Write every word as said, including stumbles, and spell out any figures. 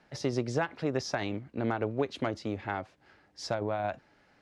This is exactly the same no matter which motor you have. So uh,